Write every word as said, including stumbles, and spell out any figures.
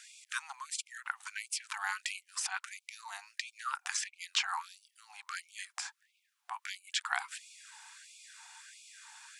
Then the most weird of the Knights of the Round Table said they do and do not the city in Charlie, only by it, but by witchcraft.